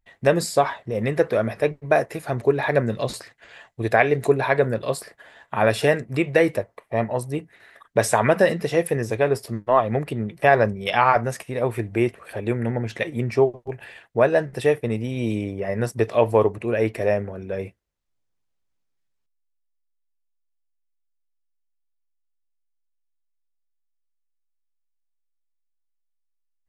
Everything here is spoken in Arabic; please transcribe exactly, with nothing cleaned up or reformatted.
ده مش صح، لان انت بتبقى محتاج بقى تفهم كل حاجه من الاصل وتتعلم كل حاجه من الاصل، علشان دي بدايتك، فاهم قصدي؟ بس عامه انت شايف ان الذكاء الاصطناعي ممكن فعلا يقعد ناس كتير قوي في البيت ويخليهم ان هم مش لاقيين شغل، ولا انت شايف ان دي يعني الناس بتأفور وبتقول اي كلام، ولا ايه؟